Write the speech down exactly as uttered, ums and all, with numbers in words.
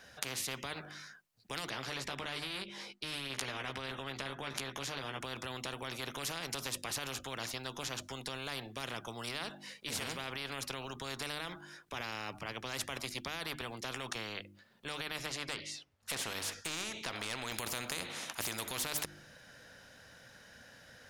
que sepan, bueno, que Ángel está por allí y que le van a poder comentar cualquier cosa, le van a poder preguntar cualquier cosa. Entonces pasaros por haciendocosas.online barra comunidad y uh-huh. se os va a abrir nuestro grupo de Telegram para, para que podáis participar y preguntar lo que, lo que necesitéis. Eso es. Y también, muy importante, Haciendo Cosas